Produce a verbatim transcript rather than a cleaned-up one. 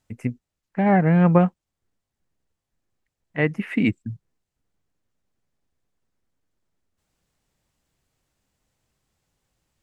E, tipo, caramba, é difícil.